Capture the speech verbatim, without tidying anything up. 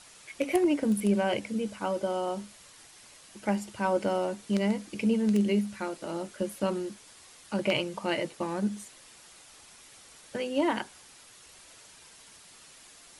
It can be concealer, it can be powder, pressed powder, you know? It can even be loose powder because some are getting quite advanced. But yeah,